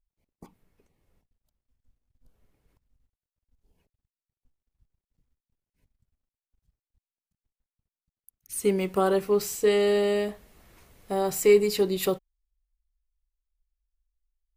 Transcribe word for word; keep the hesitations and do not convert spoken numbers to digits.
Sì, mi pare fosse eh, sedici o diciotto.